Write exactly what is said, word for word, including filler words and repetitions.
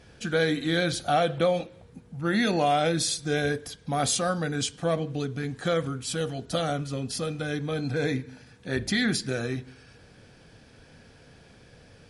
Today is I don't realize that my sermon has probably been covered several times on Sunday, Monday, and Tuesday.